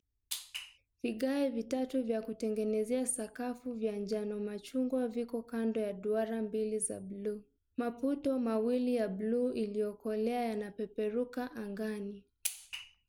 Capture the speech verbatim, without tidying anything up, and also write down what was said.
Vigae vitatu vya kutengenezea sakafu vya njano machungwa viko kando ya duara mbili za bluu. Maputo mawili ya bluu iliyokolea yanapeperuka angani.